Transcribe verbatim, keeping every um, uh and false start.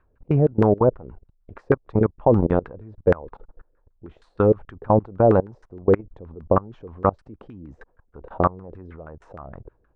He had no weapon, excepting a poniard at his belt, which served to counterbalance the weight of the bunch of rusty keys that hung at his right side.